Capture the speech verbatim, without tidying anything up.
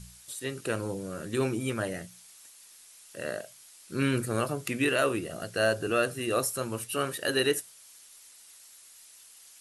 المصريين كانوا ليهم قيمة يعني. آه، امم كان رقم كبير قوي يعني وقتها. دلوقتي اصلا برشلونة مش قادر يدفع